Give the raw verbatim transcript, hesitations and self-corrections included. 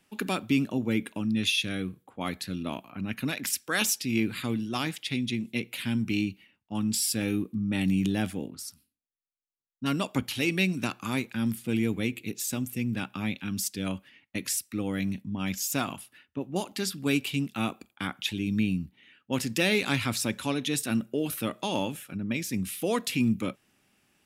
talk about being awake on this show quite a lot, and I cannot express to you how life-changing it can be on so many levels. Now, I'm not proclaiming that I am fully awake. It's something that I am still exploring myself. But what does waking up actually mean? Well, today I have psychologist and author of an amazing fourteen book